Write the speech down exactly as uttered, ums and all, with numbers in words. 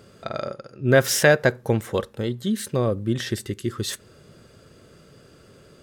не все так комфортно. І дійсно, більшість якихось